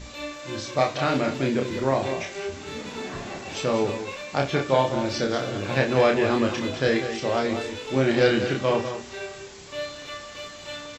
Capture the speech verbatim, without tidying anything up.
It's about time I cleaned up the garage. So I took off and I said I, I had no idea how much it would take, so I went ahead and took off